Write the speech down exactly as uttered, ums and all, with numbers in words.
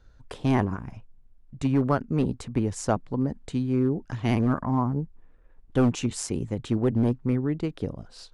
Can I? Do you want me to be a supplement to you, a hanger-on? Don't you see that you would make me ridiculous?